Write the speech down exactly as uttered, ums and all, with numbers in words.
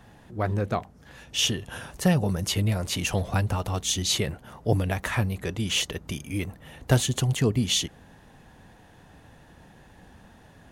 玩得到。是在我们前两集从环岛到支线，我们来看一个历史的底蕴，但是终究历史